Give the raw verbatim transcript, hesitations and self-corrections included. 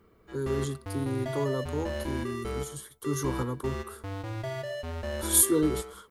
Euh, j'étais dans la banque et je suis toujours à la banque. Je suis allé